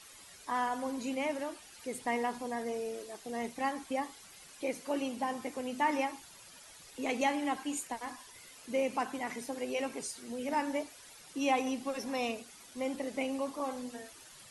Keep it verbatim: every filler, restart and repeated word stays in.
a Montenegro, que está en la zona de, la zona de Francia, que es colindante con Italia, y allí había una pista de patinaje sobre hielo que es muy grande, y ahí pues me, me entretengo con,